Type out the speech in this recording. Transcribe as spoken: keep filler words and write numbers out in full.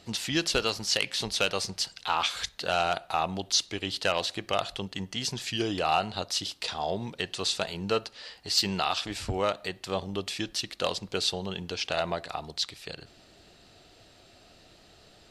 zweitausendvier, zweitausendsechs und zweitausendacht äh, Armutsberichte herausgebracht und in diesen vier Jahren hat sich kaum etwas verändert. Es sind nach wie vor etwa hundertvierzigtausend Personen in der Steiermark armutsgefährdet.